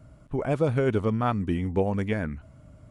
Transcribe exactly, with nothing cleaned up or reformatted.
Whoever heard of a man being born again?